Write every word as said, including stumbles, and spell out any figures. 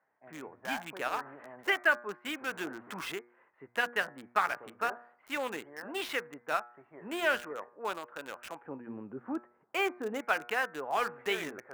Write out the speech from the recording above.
pur dix-huit carats, c'est impossible de le toucher, c'est interdit par la FIFA si on n'est ni chef d'État, ni un joueur ou un entraîneur champion du monde de foot, et ce n'est pas le cas de Rolf Dale.